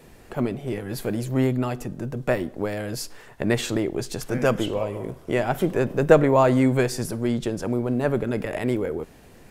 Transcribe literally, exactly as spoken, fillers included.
come in here is that he's reignited the debate, whereas initially it was just the W R U. Yeah, I think the, the W R U versus the regions, and we were never going to get anywhere with it.